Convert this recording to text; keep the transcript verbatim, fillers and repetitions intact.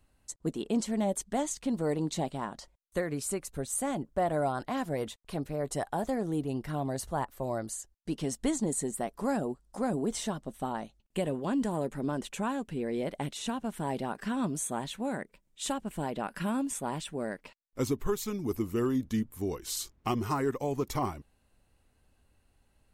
with the internet's best converting checkout. thirty-six percent better on average compared to other leading commerce platforms. Because businesses that grow, grow with Shopify. Get a one dollar per month trial period at shopify.com slash work. Shopify.com slash work. As a person with a very deep voice, I'm hired all the time